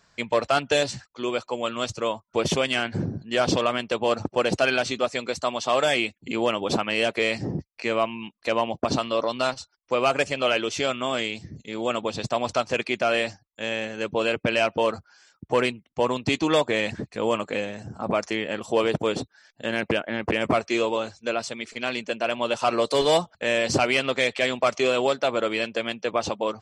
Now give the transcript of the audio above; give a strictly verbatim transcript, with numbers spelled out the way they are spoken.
importantes. Clubes como el nuestro pues sueñan ya solamente por, por estar en la situación que estamos ahora y, y bueno, pues a medida que, que, van, que vamos pasando rondas, pues va creciendo la ilusión, ¿no? Y, y bueno, pues estamos tan cerquita de, eh, de poder pelear por, por, por un título que, que bueno, que a partir del jueves, pues en el, en el primer partido pues, de la semifinal intentaremos dejarlo todo, eh, sabiendo que, que hay un partido de vuelta, pero evidentemente pasa por,